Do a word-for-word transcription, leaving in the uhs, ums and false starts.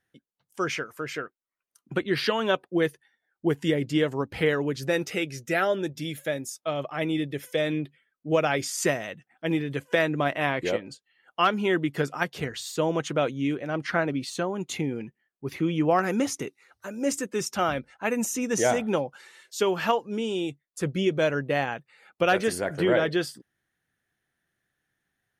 For sure, for sure. But you're showing up with with the idea of repair, which then takes down the defense of I need to defend what I said. I need to defend my actions. Yep. I'm here because I care so much about you, and I'm trying to be so in tune with who you are. And I missed it. I missed it this time. I didn't see the yeah. signal. So help me to be a better dad. But That's I just, exactly dude, right. I just,